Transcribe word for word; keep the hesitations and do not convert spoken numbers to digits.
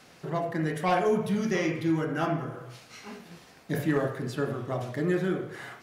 Republican, they try, oh, do they do a number? If you're a conservative Republican, you do.